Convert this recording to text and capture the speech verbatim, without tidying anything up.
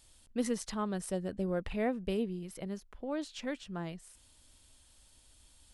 Missus Thomas said that they were a pair of babies and as poor as church mice.